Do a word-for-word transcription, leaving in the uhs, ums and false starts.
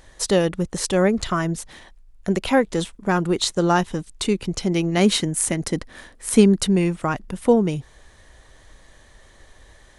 stirred with the stirring times, and the characters round which the life of two contending nations centred seemed to move right before me.